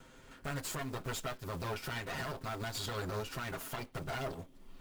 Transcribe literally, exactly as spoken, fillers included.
And it's from the perspective of those trying to help, not necessarily those trying to fight the battle.